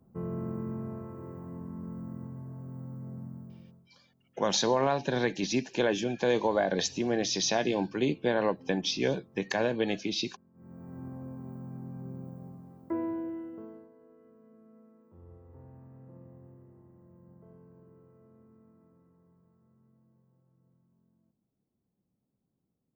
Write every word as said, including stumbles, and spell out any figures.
Qualsevol altre requisit que la Junta de Govern estime necessari omplir per a l'obtenció de cada benefici.